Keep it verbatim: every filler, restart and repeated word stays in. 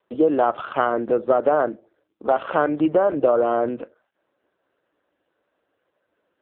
یه لبخند زدن و خندیدن دارند.